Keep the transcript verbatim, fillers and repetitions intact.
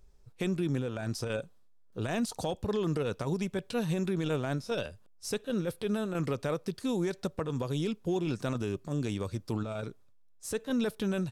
Henry Miller Lancer. Lance corporal என்ற தகுதி பெற்ற Henry Miller Lancer second lieutenant என்ற தரத்திற்கு உயர்த்தப்படும் வகையில் போரில் தனது பங்கை வகித்துள்ளார். Second lieutenant